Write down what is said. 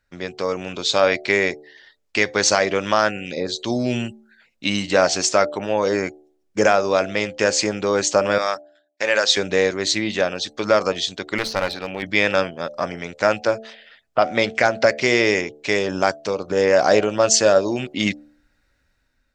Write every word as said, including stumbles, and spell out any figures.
También todo el mundo sabe que, que pues Iron Man es Doom y ya se está como eh, gradualmente haciendo esta nueva generación de héroes y villanos y pues la verdad yo siento que lo están haciendo muy bien, a, a- a mí me encanta. Ah, me encanta que, que el actor de Iron Man sea Doom y